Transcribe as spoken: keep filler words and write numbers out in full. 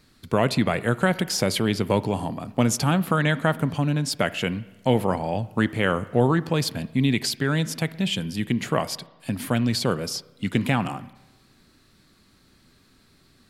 Brought to you by Aircraft Accessories of Oklahoma. When it's time for an aircraft component inspection, overhaul, repair, or replacement, you need experienced technicians you can trust and friendly service you can count on.